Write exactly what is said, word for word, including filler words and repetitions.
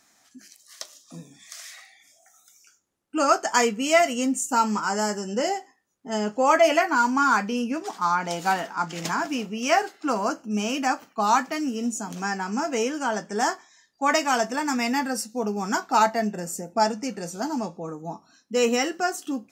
cloth I wear in some அதாவது வந்து கோடையில நாம அணியும் ஆடைகள் அப்படினா we wear cloth made of cotton in summer நம்ம வெயில் காலத்துல கோடை காலத்துல நம்ம என்ன Dress போடுவோம்னா cotton dress பருத்தி Dress தான் நம்ம போடுவோம் they help us to